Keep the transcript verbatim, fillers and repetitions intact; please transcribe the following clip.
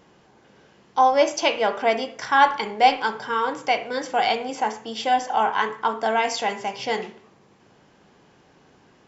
Always check your credit card and bank account statements for any suspicious or unauthorised transaction